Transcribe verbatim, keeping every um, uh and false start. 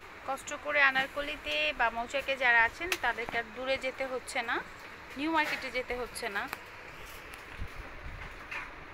কষ্ট করে আনারকলিতে বা মৌচাকে যারা আছেন তাদেরকে আর দূরে যেতে হচ্ছে না, নিউ মার্কেটে যেতে হচ্ছে না।